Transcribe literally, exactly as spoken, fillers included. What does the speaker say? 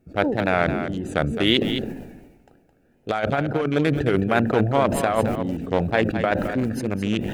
พัฒนามีสันติหลายพันคนระลึกถึงมันคงรอบเสาร์ของภัยพิบัติคลื่นสึนามิ